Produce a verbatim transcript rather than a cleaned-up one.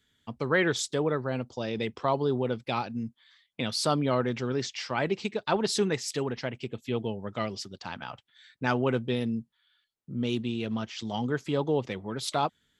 The Raiders still would have ran a play. They probably would have gotten, you know, some yardage, or at least tried to kick. I would assume they still would have tried to kick a field goal regardless of the timeout. Now, it would have been maybe a much longer field goal if they were to stop